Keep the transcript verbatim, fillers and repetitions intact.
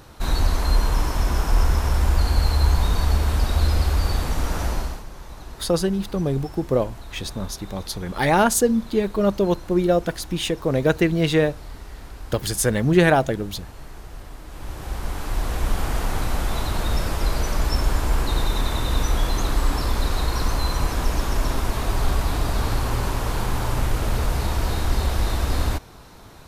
Vsazený v tom MacBooku Pro šestnáctipalcovým. A já jsem ti jako na to odpovídal tak spíš jako negativně, že to přece nemůže hrát tak dobře.